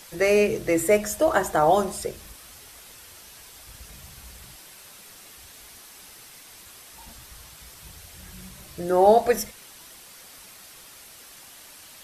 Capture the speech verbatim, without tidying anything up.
de, de sexto hasta once. No, pues